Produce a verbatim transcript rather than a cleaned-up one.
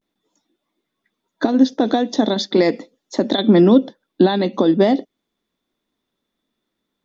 Cal destacar el xarrasclet, xatrac menut, l'ànec collbert i